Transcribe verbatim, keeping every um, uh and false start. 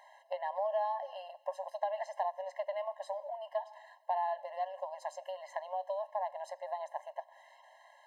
enamora y por supuesto también las instalaciones que tenemos que son únicas para albergar el Congreso, así que les animo a todos para que no se pierdan esta cita.